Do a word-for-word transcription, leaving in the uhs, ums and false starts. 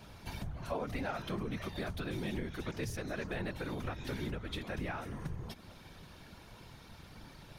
Ho ordinato l'unico piatto del menù che potesse andare bene per un rattolino vegetariano.